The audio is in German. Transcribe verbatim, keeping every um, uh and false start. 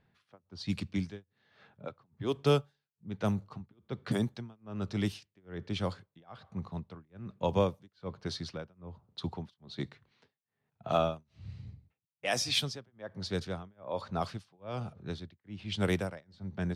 Fantasiegebilde äh, Computer. Mit einem Computer könnte man dann natürlich theoretisch auch Yachten kontrollieren, aber wie gesagt, das ist leider noch Zukunftsmusik. Äh, ja, es ist schon sehr bemerkenswert. Wir haben ja auch nach wie vor, also die griechischen Reedereien sind meines